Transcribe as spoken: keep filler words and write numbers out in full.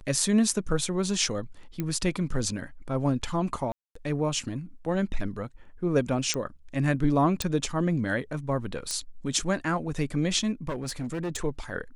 As soon as the purser was ashore, he was taken prisoner by one Tom Call, a Welshman born in Pembroke, who lived on shore, and had belonged to the charming Mary of Barbados, which went out with a commission but was converted to a pirate.